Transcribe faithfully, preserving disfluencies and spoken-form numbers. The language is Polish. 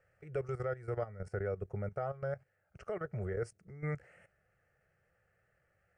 i dobrze zrealizowany serial dokumentalny, aczkolwiek mówię, jest... Mm,